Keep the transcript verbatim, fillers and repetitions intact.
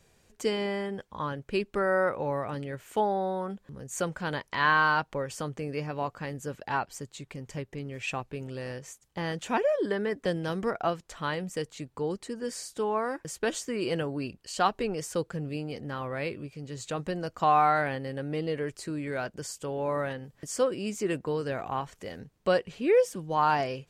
on paper or on your phone, on some kind of app or something. They have all kinds of apps that you can type in your shopping list. And try to limit the number of times that you go to the store, especially in a week. Shopping is so convenient now, right? We can just jump in the car and in a minute or two you're at the store, and it's so easy to go there often. But here's why